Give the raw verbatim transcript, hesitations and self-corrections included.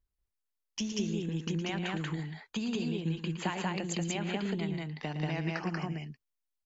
Diejenigen, die mehr tun, diejenigen, die zeigen, dass sie mehr verdienen, werden mehr bekommen.